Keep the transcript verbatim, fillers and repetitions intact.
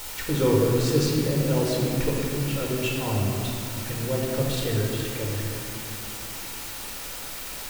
It was over and Sissy and Elsie took each other's arms and went upstairs together.